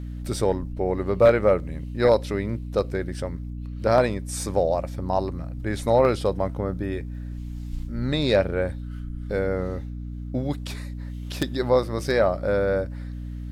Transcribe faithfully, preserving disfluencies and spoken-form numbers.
såld på Oliver Berg-värvningen. Jag tror inte att det är liksom, det här är inget svar för Malmö. Det är snarare så att man kommer bli mer eh, ok, vad ska man säga eh,